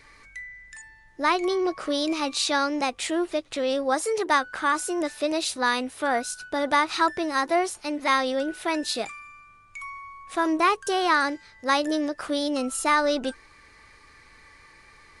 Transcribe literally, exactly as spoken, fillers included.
Lightning McQueen had shown that true victory wasn't about crossing the finish line first, but about helping others and valuing friendship. From that day on, Lightning McQueen and Sally became